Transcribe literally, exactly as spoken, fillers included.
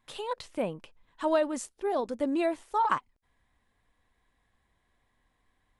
can't think how I was thrilled at the mere thought.